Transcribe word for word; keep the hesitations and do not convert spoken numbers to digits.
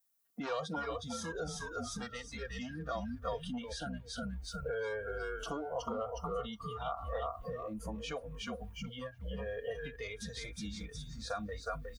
Det er også noget, de sidder, sidder med den der viden om, om kineserne øh, tror og gør, fordi de har uh, information via uh, alle de data, som de, de samler i.